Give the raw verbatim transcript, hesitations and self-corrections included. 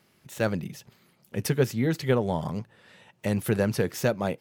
seventies. It took us years to get along and for them to accept my